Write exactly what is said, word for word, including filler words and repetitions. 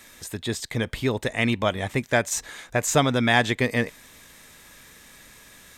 that just can appeal to anybody. I think that's that's some of the magic in,